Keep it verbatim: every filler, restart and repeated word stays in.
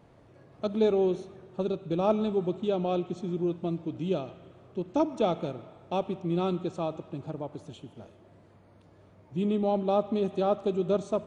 अगले रोज़ हज़रत बिलाल ने वो बकिया माल किसी ज़रूरतमंद को दिया तो तब जाकर आप इत्मीनान के साथ अपने घर वापस तशरीफ़ लाए। दीनी मामलात में एहतियात का जो दर्स